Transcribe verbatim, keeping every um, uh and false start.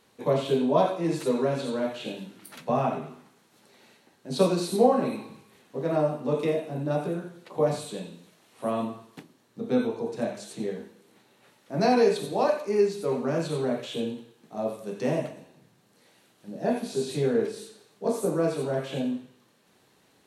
Question, what is the resurrection body? And so this morning, we're going to look at another question from the biblical text here. And that is, what is the resurrection of the dead? And the emphasis here is, what's the resurrection